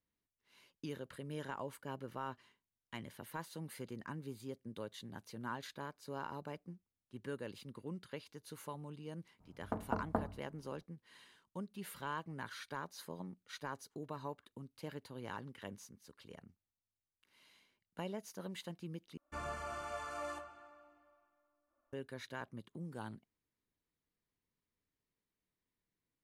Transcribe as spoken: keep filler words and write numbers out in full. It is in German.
Ihre primäre Aufgabe war, eine Verfassung für den anvisierten deutschen Nationalstaat zu erarbeiten, die bürgerlichen Grundrechte zu formulieren, die darin verankert werden sollten, und die Fragen nach Staatsform, Staatsoberhaupt und territorialen Grenzen zu klären. Bei letzterem stand die Mitglieder Völkerstaat mit Ungarn